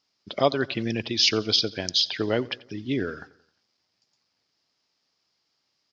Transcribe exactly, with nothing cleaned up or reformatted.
and other community service events throughout the year.